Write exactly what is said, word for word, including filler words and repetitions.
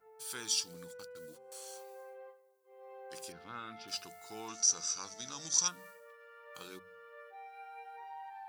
חופש ומנוחת הגוף. וכיוון שיש לו כל צרכיו מן המוכן, הרי